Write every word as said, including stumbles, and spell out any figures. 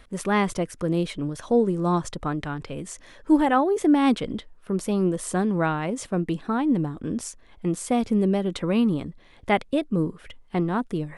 This last explanation was wholly lost upon Dantes, who had always imagined, from seeing the sun rise from behind the mountains and set in the Mediterranean, that it moved and not the earth.